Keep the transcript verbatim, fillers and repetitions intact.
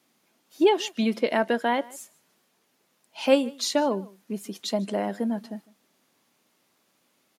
Hier spielte er bereits »Hey Joe«, wie sich Chandler erinnerte.